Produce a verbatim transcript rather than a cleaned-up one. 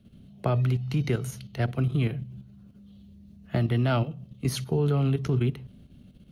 public details. Tap on here and now scroll down a little bit